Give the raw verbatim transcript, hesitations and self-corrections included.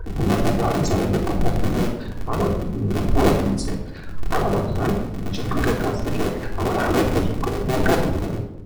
আমার